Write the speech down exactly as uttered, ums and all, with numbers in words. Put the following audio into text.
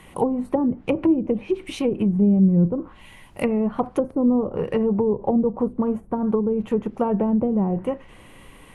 O yüzden epeydir hiçbir şey izleyemiyordum. E, hafta sonu e, bu on dokuz Mayıs'tan dolayı çocuklar bendelerdi.